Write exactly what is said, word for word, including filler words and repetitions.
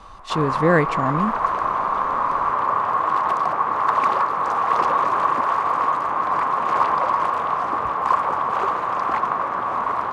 She was very charming.